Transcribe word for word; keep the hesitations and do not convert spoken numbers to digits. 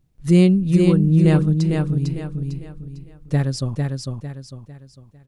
then you will never, never, never, that is all. That is all. That is all. That is all.